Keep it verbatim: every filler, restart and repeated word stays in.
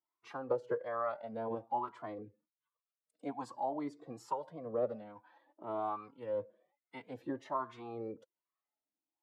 Churnbuster era and now with Bullet Train, it was always consulting revenue. Um, you know, if you're charging